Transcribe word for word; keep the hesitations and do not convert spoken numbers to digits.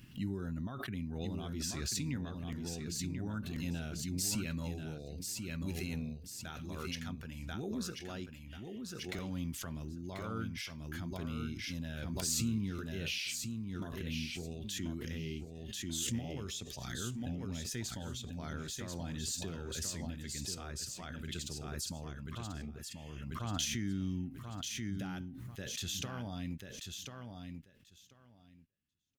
you were in a marketing role, and obviously a senior marketing role, but you weren't in a C M O role within that large company. What was it like? What was it going from a large from a company in a senior-ish senior marketing role to a to smaller supplier? And when I say smaller supplier, Starline is still a significant size supplier, but just a little bit smaller than Prime. To to that that to Starline that to Starline that to Starline.